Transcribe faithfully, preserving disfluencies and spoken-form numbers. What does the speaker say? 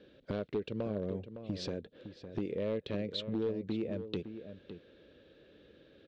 After tomorrow, he said, the air tanks will be empty.